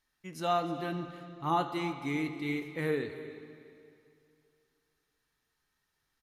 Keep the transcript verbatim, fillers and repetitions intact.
vielsagenden H D G D L.